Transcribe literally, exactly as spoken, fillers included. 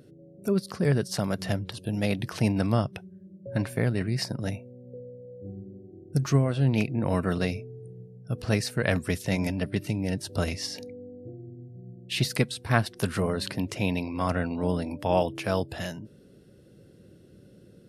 though it's clear that some attempt has been made to clean them up, and fairly recently. The drawers are neat and orderly, a place for everything and everything in its place. She skips past the drawers containing modern rolling ball gel pens.